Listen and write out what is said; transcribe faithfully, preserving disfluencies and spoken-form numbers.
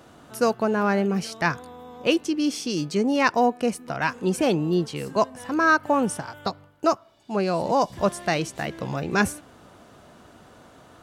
行われました エイチビーシー ジュニアオーケストラにせんにじゅうごサマーコンサートの模様をお伝えしたいと思います。